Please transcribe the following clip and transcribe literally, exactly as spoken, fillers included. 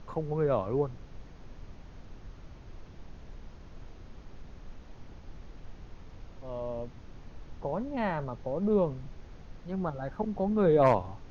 không có người ở luôn. Ờ, có nhà mà có đường nhưng mà lại không có người ở.